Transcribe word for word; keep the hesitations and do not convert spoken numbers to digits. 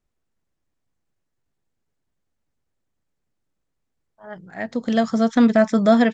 اوقاته كلها، خاصة بتاعة الظهر،